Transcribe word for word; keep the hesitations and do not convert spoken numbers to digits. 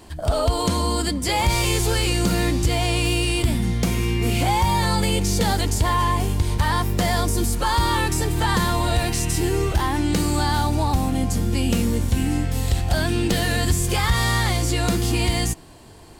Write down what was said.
Oh, the days we were dating, we held each other tight. I felt some sparks and fireworks too. I knew I wanted to be with you under the skies, your kiss.